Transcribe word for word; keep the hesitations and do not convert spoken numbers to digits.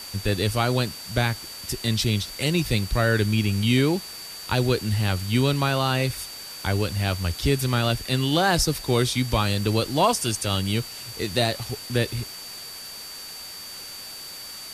that if I went back to, and changed anything prior to meeting you, I wouldn't have you in my life. I wouldn't have my kids in my life, unless, of course, you buy into what Lost is telling you, that that